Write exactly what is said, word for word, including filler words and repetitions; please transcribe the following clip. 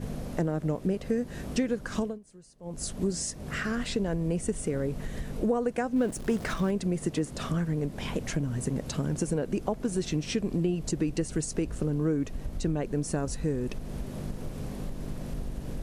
and I've not met her. Judith Collins' response was harsh and unnecessary, while the government's be kind message is tiring and patronising at times, isn't it? The opposition shouldn't need to be disrespectful and rude to make themselves heard.